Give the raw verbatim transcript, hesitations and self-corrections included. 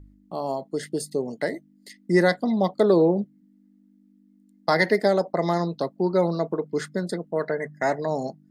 పుష్పిస్తూ ఉంటాయి. ఈ రకం మొక్కలు పగటి కాల ప్రమాణం తక్కువగా ఉన్నప్పుడు పుష్పించకపోవటానికి కారణం